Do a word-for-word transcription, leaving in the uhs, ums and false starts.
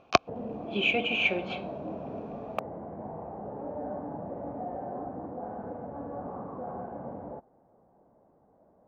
Еще чуть-чуть.